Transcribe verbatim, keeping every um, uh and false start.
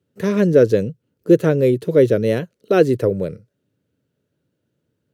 था हान्जाजों गोथाङै थगायजानाया लाजिथावमोन।